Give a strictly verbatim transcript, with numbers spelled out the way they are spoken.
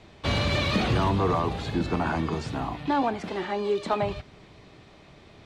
You're on the ropes. Who's going to hang us now? No one is going to hang you, Tommy.